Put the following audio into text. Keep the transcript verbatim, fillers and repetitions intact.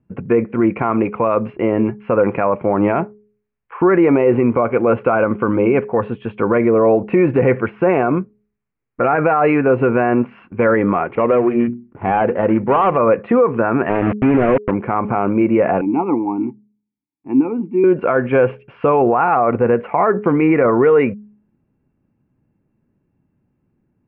the big three comedy clubs in Southern California. Pretty amazing bucket list item for me. Of course, it's just a regular old Tuesday for Sam, but I value those events very much. Although we had Eddie Bravo at two of them and Dino from Compound Media at another one, and those dudes are just so loud that it's hard for me to really